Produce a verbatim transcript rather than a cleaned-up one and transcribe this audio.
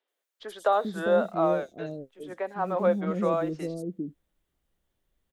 就是当时，就是当时呃，呃，就是跟他们会比如就是他们会比如说一起说一起